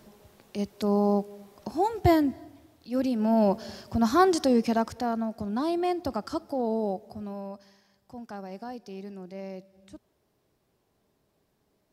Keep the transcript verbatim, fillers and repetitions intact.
えっと本編よりもこのハンジというキャラクターのこの内面とか過去をこの今回は描いているので、ちょっと